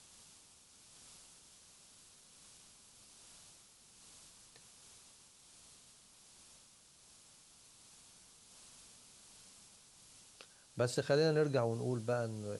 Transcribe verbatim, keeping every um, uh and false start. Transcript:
بس خلينا نرجع ونقول بقى ان